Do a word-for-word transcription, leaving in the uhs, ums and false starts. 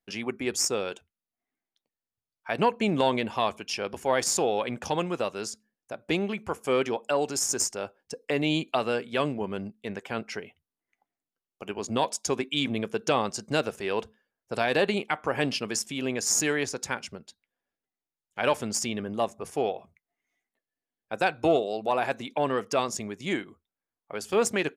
would be absurd. I had not been long in Hertfordshire before I saw, in common with others, that Bingley preferred your eldest sister to any other young woman in the country. But it was not till the evening of the dance at Netherfield that I had any apprehension of his feeling a serious attachment. I had often seen him in love before. At that ball, while I had the honour of dancing with you, I was first made